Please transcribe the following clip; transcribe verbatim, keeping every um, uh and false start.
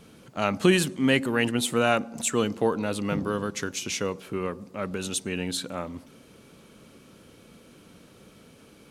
Um, please make arrangements for that. It's really important as a member of our church to show up to our, our business meetings. Um,